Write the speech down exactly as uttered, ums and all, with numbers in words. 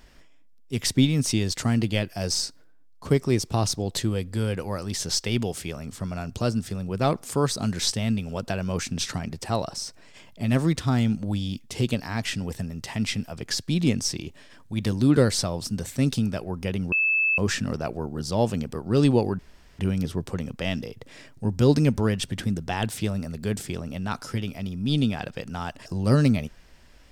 Expediency is trying to get as quickly as possible to a good or at least a stable feeling from an unpleasant feeling without first understanding what that emotion is trying to tell us. And every time we take an action with an intention of expediency, we delude ourselves into thinking that we're getting rid of emotion or that we're resolving it, but really what we're doing is we're putting a band-aid. We're building a bridge between the bad feeling and the good feeling and not creating any meaning out of it, not learning anything.